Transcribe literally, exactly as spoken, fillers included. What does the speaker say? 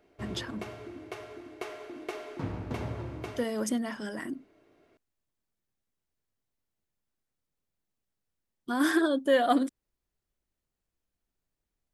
蛮长的。对，我现在荷兰。啊，对哦，